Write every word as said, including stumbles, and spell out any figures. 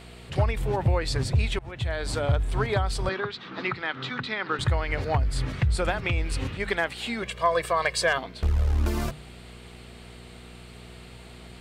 twenty-four voices, each of which has uh, three oscillators, and you can have two timbres going at once. So that means you can have huge polyphonic sounds.